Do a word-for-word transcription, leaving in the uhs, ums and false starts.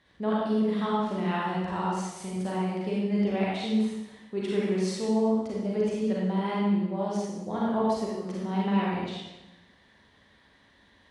Not even half an hour had passed since I had given the directions which would restore to liberty the man who was the one obstacle to my marriage.